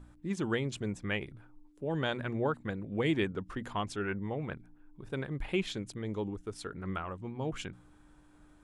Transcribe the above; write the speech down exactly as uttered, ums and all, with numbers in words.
These arrangements made, foremen and workmen waited the preconcerted moment, with an impatience mingled with a certain amount of emotion.